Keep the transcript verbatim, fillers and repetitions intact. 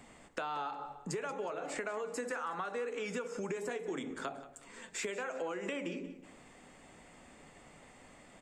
তা যেটা বলা সেটা হচ্ছে যে আমাদের এই যে ফুড এসআই পরীক্ষা সেটার অলরেডি